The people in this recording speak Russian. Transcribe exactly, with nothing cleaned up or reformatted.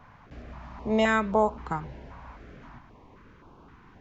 mia bocca